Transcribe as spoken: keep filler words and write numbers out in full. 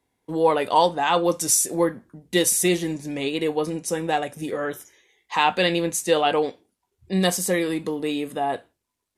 war, like all that was des- were decisions made. It wasn't something that like the Earth happened, and even still, I don't necessarily believe that